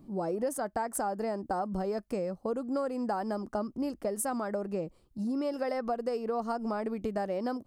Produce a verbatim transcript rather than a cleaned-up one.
virus attacks ಆದ್ರೆ ಅಂತ ಭಯಕ್ಕೆ ಹೊರಗ್ನೋರಿಂದ ನಮ್ ಕಂಪ್ನಿಲ್ ಕೆಲ್ಸ ಮಾಡೋರ್ಗೆ ಇಮೇಲ್‌ಗಳೇ ಬರ್ದೇ ಇರೋ ಹಾಗ್ ಮಾಡ್ಬಿಟಿದಾರೆ ನಮ್